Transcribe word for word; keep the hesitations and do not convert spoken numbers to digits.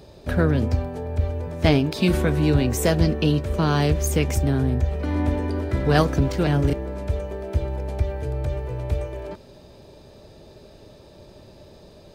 Current. Thank you for viewing seven eight five six nine. Welcome to Ali.